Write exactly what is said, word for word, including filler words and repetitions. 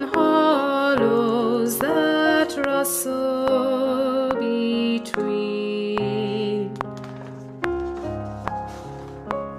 hollows that rustle between